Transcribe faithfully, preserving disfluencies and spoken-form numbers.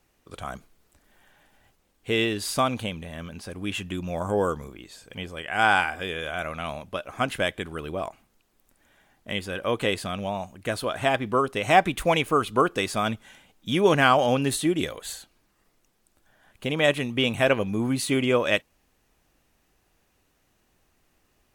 at the time. His son came to him and said, we should do more horror movies. And he's like, ah, I don't know. But Hunchback did really well. And he said, okay, son, well, guess what? Happy birthday. Happy twenty-first birthday, son. You will now own the studios. Can you imagine being head of a movie studio at